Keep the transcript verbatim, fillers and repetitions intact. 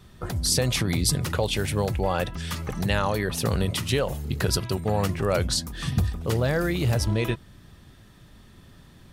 centuries and cultures worldwide, but now you're thrown into jail because of the war on drugs. Larry has made it